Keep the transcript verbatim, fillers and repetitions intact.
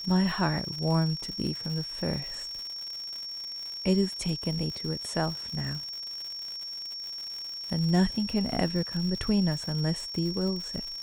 My heart warmed to thee from the first. It has taken thee to itself now, and nothing can ever come between us unless thee wills it.